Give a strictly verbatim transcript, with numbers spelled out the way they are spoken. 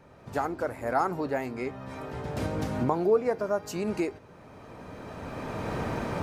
जानकर हैरान हो जाएंगे। मंगोलिया तथा चीन के